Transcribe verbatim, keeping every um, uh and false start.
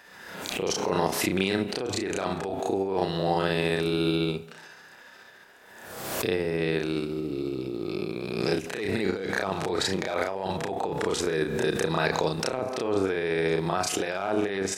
los conocimientos y era un poco como el, el, el técnico de campo que se encargaba un poco pues de, de tema de contratos, de más legales,